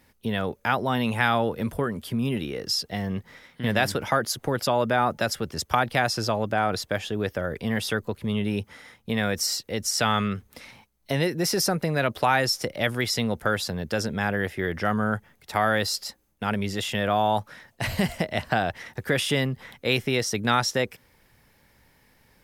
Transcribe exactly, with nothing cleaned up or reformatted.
you know, outlining how important community is. And, you know, mm-hmm. that's what Heart Support's all about. That's what this podcast is all about, especially with our Inner Circle community. You know, it's, it's, um, and it, this is something that applies to every single person. It doesn't matter if you're a drummer, guitarist, not a musician at all, a Christian, atheist, agnostic.